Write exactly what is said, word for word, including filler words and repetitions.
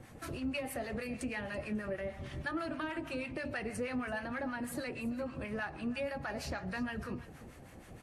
India celebrate ചെയ്യാണ് ഇന്നിവിടെ. നമ്മൾ ഒരുപാട് കേട്ട് പരിചയമുള്ള നമ്മുടെ മനസ്സിൽ ഇന്നും ഉള്ള ഇന്ത്യയുടെ പല ശബ്ദങ്ങൾക്കും